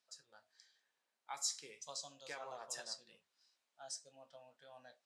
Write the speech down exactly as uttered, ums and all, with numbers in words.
আছেন না আজকে প্রচন্ড কেমন আছেন আপনি আজকে মোটামুটি অনেক